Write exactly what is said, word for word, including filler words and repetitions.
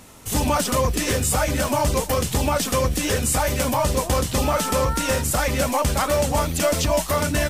Too much roti inside your mouth, put too much roti inside your mouth, put too much roti inside your mouth. I don't want your choke on it.